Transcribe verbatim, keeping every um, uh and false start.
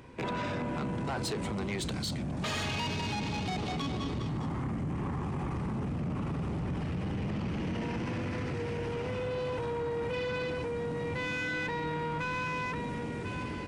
And that's it from the news desk.